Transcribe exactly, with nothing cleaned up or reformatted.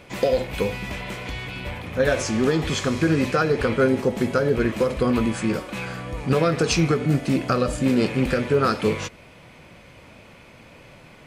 otto. Ragazzi, Juventus campione d'Italia e campione di Coppa Italia per il quarto anno di fila. novantacinque punti alla fine in campionato.